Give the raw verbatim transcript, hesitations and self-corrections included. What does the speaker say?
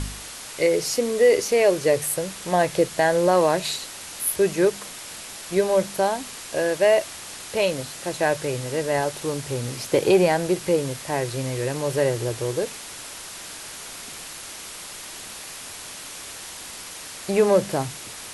Ee, şimdi şey alacaksın marketten lavaş, sucuk, yumurta e, ve peynir, kaşar peyniri veya tulum peyniri. İşte eriyen bir peynir tercihine göre mozzarella da olur. Yumurta.